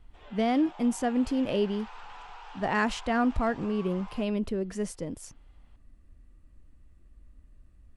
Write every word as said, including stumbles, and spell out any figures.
Then, in seventeen eighty, the Ashdown Park meeting came into existence.